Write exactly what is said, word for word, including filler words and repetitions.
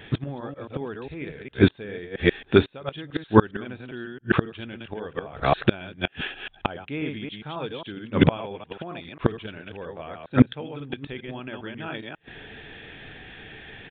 is more authoritative to say the subjects were administered Progenitoravox. That I gave each college student a bottle of twenty Progenitoravox and told them to take one every night.